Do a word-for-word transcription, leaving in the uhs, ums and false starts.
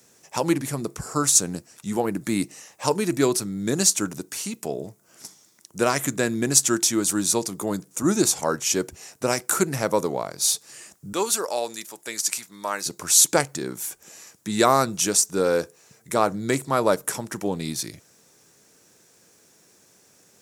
Help me to become the person you want me to be. Help me to be able to minister to the people that I could then minister to as a result of going through this hardship that I couldn't have otherwise. Those are all needful things to keep in mind as a perspective beyond just the, God, make my life comfortable and easy.